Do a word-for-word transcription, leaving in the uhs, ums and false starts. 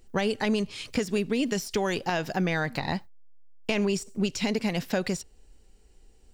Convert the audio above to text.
right? I mean, because we read the story of America and we we tend to kind of focus